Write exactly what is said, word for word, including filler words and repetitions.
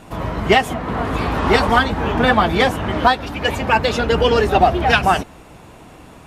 Yes? Yes, money? Play money, yes? Hai câștigă țipla attention de ball, what is the ball? Yes. Money.